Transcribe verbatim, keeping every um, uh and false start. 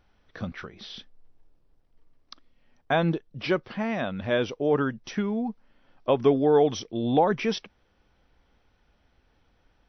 countries. And Japan has ordered two of the world's largest